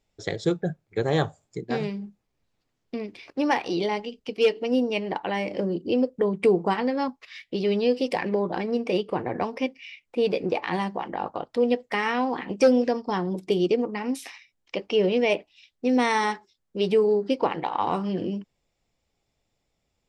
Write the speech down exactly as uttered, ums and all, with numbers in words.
sản xuất đó, có thấy không, trên đó. Ừ. Ừ. Nhưng mà ý là cái, cái việc mà nhìn nhận đó là ở cái mức độ chủ quan đúng không? Ví dụ như khi cán bộ đó nhìn thấy quán đó đông khách thì đánh giá là quán đó có thu nhập cao, áng chừng tầm khoảng một tỷ đến một năm, các kiểu như vậy. Nhưng mà ví dụ cái quán đó